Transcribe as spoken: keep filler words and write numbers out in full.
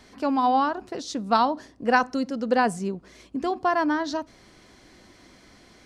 que é o maior festival gratuito do Brasil. Então, o Paraná já